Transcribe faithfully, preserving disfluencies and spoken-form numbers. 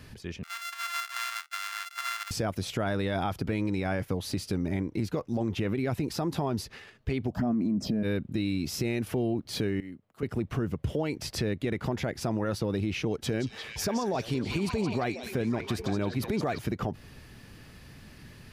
position. South Australia after being in the A F L system, and he's got longevity. I think sometimes people come into the Sandful to quickly prove a point, to get a contract somewhere else, or they're here short term. Someone like him, he's been great for not just Glenelg, he's been great for the comp.